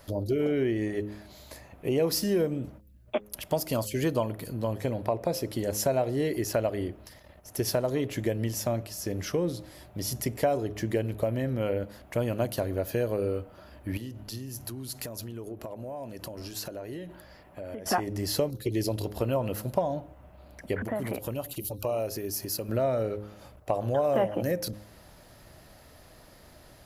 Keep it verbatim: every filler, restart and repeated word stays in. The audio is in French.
besoin d'eux. Et il y a aussi, euh, je pense qu'il y a un sujet dans, le, dans lequel on ne parle pas, c'est qu'il y a salarié et salarié. Si tu es salarié et que tu gagnes mille cinq, c'est une chose, mais si tu es cadre et que tu gagnes quand même, euh, tu vois, il y en a qui arrivent à faire euh, huit, dix, douze, quinze mille euros par mois en étant juste salarié. Euh, c'est, c'est des sommes que les entrepreneurs ne font pas. Hein. Il y a Tout beaucoup d'entrepreneurs qui ne font pas ces, ces sommes-là euh, par mois en net.